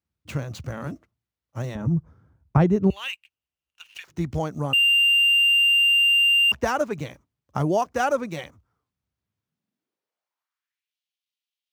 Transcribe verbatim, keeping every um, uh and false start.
transparent. I am. I didn't like the fifty-point run. I walked out of a game. I walked out of a game.